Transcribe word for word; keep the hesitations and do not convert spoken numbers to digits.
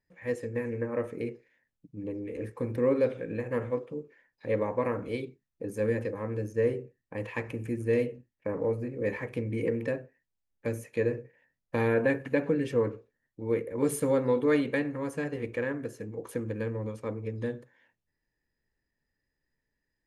بحيث إن إحنا نعرف إيه إن ال الcontroller اللي إحنا هنحطه هيبقى عبارة عن إيه، الزاوية هتبقى عاملة إزاي، هيتحكم فيه إزاي، فاهم قصدي؟ ويتحكم بيه إمتى، بس كده. فده ده كل شغل. وبص، هو الموضوع يبان إن هو سهل في الكلام، بس أقسم بالله الموضوع صعب جدا.